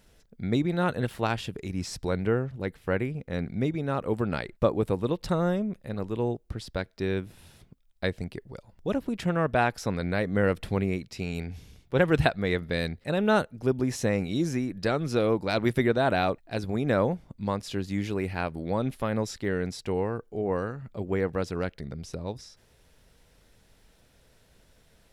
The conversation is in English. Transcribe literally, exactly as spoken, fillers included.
Maybe not in a flash of eighties splendor like Freddie, and maybe not overnight, but with a little time and a little perspective, I think it will. What if we turn our backs on the nightmare of twenty eighteen, whatever that may have been? And I'm not glibly saying easy, dunzo, glad we figured that out. As we know, monsters usually have one final scare in store or a way of resurrecting themselves.